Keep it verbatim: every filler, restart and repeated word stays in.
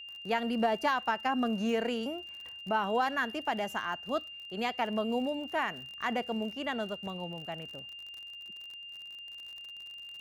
Yang dibaca apakah menggiring bahwa nanti pada saat H U T ini akan mengumumkan, ada kemungkinan untuk mengumumkan itu?